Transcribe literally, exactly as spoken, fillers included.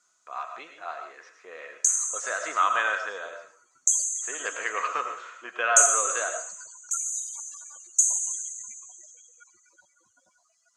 Papi, ay, es que... O sea, sí, más o menos ese era eso. Sí, le pegó. Literal, bro, o sea...